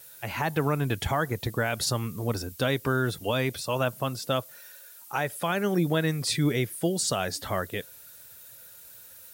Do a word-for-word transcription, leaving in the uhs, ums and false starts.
I had to run into Target to grab some, what is it, diapers, wipes, all that fun stuff. I finally went into a full-size Target.